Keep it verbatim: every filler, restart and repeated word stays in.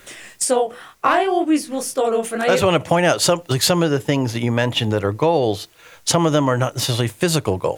So I always will start off, and I, I just want to point out some like some of the things that you mentioned that are goals. Some of them are not necessarily physical goals.